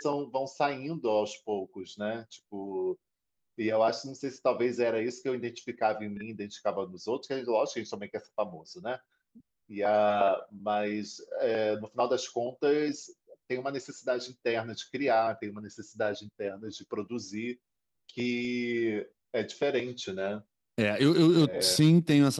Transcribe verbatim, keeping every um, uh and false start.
são, vão saindo aos poucos, né? Tipo, e eu acho, não sei se talvez era isso que eu identificava em mim, identificava nos outros, que lógico que a gente também quer ser famoso, né? E a, mas, é, no final das contas, tem uma necessidade interna de criar, tem uma necessidade interna de produzir, que é diferente, né? É, eu, eu, eu é... sim tenho essa